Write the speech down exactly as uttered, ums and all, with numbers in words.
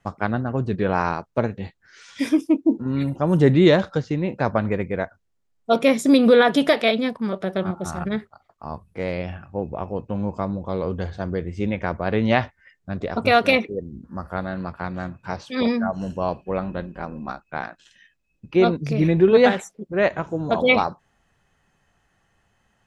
Makanan aku jadi lapar deh. Hmm, kamu jadi ya ke sini kapan kira-kira? Oke, seminggu lagi Kak kayaknya aku mau bakal mau ke Ah, sana. oke, aku aku tunggu kamu kalau udah sampai di sini kabarin ya. Nanti aku Oke, oke. siapin makanan-makanan khas buat Mm, kamu bawa pulang dan kamu makan. Mungkin oke, segini dulu ya, makasih. Bre. Aku mau Oke, lap